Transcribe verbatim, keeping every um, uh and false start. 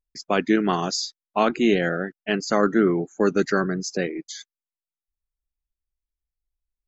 by Dumas, Augier and Sardou for the German stage.